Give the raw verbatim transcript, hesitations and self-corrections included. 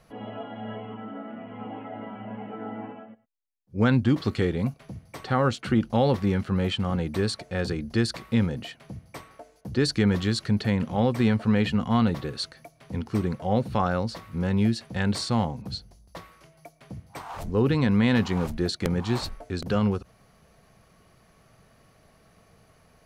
When duplicating, towers treat all of the information on a disk as a disk image. Disk images contain all of the information on a disk, including all files, menus, and songs. Loading and managing of disk images is done with